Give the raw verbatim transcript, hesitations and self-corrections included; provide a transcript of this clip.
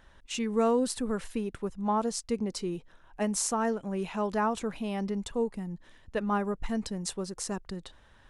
She rose to her feet with modest dignity and silently held out her hand in token that my repentance was accepted.